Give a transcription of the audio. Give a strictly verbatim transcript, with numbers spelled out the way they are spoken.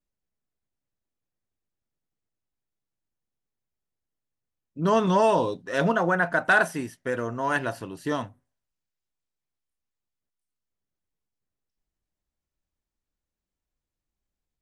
No, no, es una buena catarsis, pero no es la solución.